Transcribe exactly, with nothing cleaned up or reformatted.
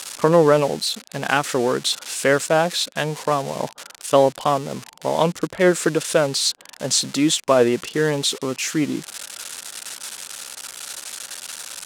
Colonel Reynolds, and afterwards Fairfax and Cromwell, fell upon them, while unprepared for defense and seduced by the appearance of a treaty.